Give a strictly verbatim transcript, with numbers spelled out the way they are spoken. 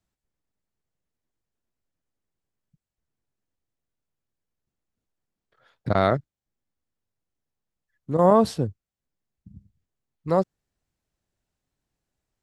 Tá. Nossa, nossa.